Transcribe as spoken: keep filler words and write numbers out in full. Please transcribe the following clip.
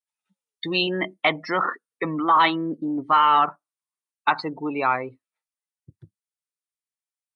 Dwi'n edrych ymlaen i'n fawr at y gwyliau.